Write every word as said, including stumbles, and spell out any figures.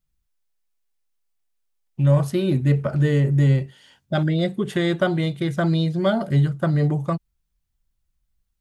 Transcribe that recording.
No, sí, de, pa- de, de, también escuché también que esa misma, ellos también buscan